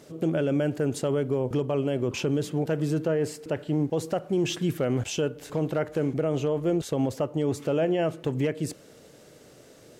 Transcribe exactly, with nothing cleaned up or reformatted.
elementem całego globalnego przemysłu. Ta wizyta jest takim ostatnim szlifem przed kontraktem branżowym. Są ostatnie ustalenia, to w jaki sposób